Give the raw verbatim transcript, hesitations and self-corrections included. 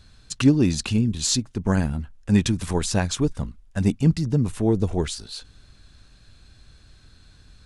Achilles came to seek the bran, and they took the four sacks with them, and they emptied them before the horses.